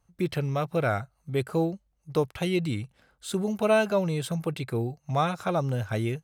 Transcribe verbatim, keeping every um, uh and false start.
बिथोनमाफोरा बेखौ दबथायोदि सुबुंफोरा गावनि सम्फथिखौ मा खालामनो हायो।